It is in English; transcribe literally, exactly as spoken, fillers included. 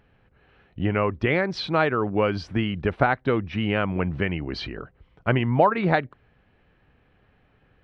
You know, Dan Snyder was the de facto G M when Vinny was here. I mean, Marty had